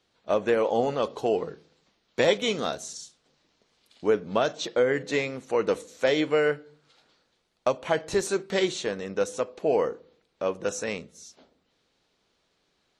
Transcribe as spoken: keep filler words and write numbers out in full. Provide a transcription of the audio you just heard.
of their own accord, begging us with much urging for the favor of participation in the support of the saints.